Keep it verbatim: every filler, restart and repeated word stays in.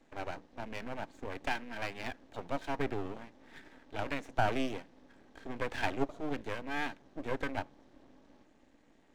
มาแบบมาเมนว่าแบบสวยจังอะไรเงี้ยผมก็เข้าไปดูแล้วในสตอรี่อ่ะคือมันไปถ่ายรูปคู่กันเยอะมากเยอะจนแบบ